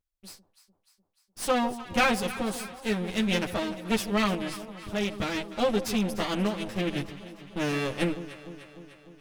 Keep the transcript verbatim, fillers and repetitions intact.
So, guys, of course, in, in the N F L, this round is played by all the teams that are not included uh, in